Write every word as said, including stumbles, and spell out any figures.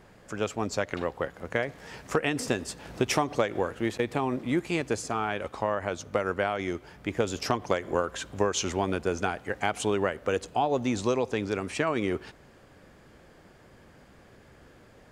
for just one second real quick, okay? For instance, the trunk light works. We say, Tone, you can't decide a car has better value because the trunk light works versus one that does not. You're absolutely right. But it's all of these little things that I'm showing you